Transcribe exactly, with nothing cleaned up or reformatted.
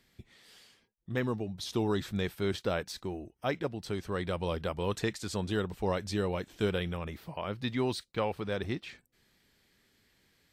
memorable stories from their first day at school. eight two two three double oh double oh. Text us on zero four eight zero eight one three nine five. Did yours go off without a hitch?